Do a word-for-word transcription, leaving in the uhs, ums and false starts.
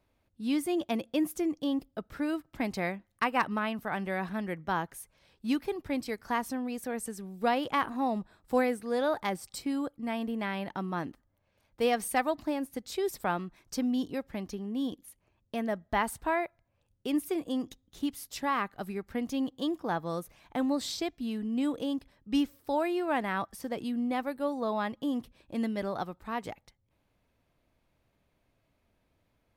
Using an Instant Ink approved printer, I got mine for under a hundred bucks, you can print your classroom resources right at home for as little as two ninety-nine a month. They have several plans to choose from to meet your printing needs. And the best part? Instant Ink keeps track of your printing ink levels and will ship you new ink before you run out so that you never go low on ink in the middle of a project.